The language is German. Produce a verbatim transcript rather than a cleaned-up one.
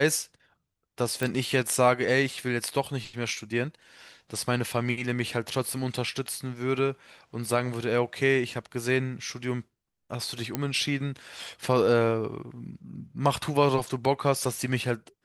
weiß, dass wenn ich jetzt sage, ey, ich will jetzt doch nicht mehr studieren, dass meine Familie mich halt trotzdem unterstützen würde und sagen würde, ey, okay, ich habe gesehen, Studium hast du dich umentschieden, ver- äh, mach tu, worauf du Bock hast, dass die mich halt